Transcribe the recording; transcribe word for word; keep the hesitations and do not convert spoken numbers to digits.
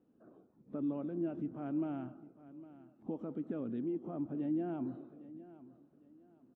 ตลอดระยะที่ผ่านมาพวกข้าพเจ้าได้มีความพยายาม